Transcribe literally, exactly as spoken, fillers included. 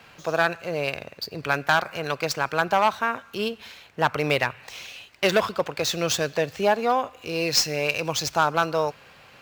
podrán eh, implantar en lo que es la planta baja y la primera. Es lógico porque es un uso terciario, es, eh, hemos estado hablando